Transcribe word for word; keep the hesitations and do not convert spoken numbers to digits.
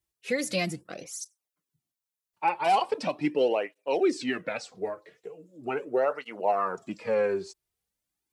Here's Dan's advice. I, I often tell people, like, always do your best work when, wherever you are, because